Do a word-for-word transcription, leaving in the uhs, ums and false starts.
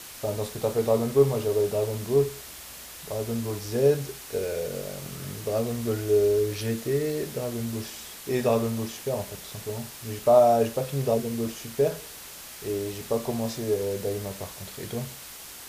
Enfin, dans ce que tu appelles Dragon Ball, moi j'avais Dragon Ball, Dragon Ball Z, euh, Dragon Ball G T, Dragon Ball et Dragon Ball Super en fait, tout simplement. J'ai pas, j'ai pas fini Dragon Ball Super et j'ai pas commencé euh, Daima par contre. Et toi?